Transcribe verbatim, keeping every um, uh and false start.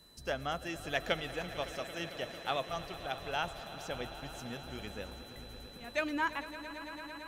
Justement, c'est la comédienne qui va ressortir et qu'elle va prendre toute la place, ou ça va être plus timide, plus réservé. Et en terminant,